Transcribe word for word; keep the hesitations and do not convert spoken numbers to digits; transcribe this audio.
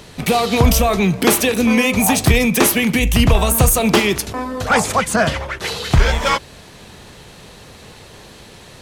Plagen und schlagen, bis deren Mägen sich drehen. Deswegen bet lieber, was das angeht. Scheiß Fotze!